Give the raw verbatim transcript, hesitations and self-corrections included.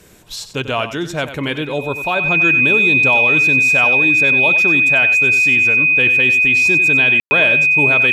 The Dodgers have committed over five hundred million dollars in salaries and luxury tax this season. They face the Cincinnati Reds, who have a